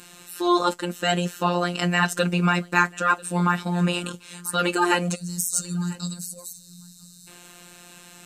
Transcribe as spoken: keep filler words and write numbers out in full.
full of confetti falling, and that's going to be my backdrop for my home Annie. So let me go ahead and do this to my other four.